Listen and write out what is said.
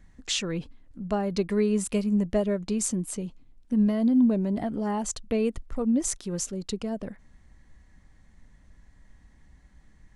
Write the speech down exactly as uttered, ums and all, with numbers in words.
luxury, by degrees getting the better of decency, the men and women at last bathed promiscuously together.